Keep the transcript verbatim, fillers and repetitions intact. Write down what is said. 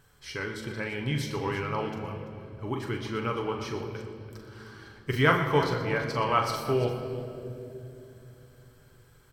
Shows containing a new story and an old one, of which we'll do another one shortly. If you haven't caught up yet, our last four